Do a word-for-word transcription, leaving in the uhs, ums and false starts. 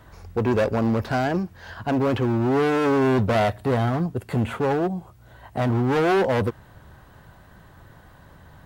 We'll do that one more time. I'm going to roll back down with control and roll all the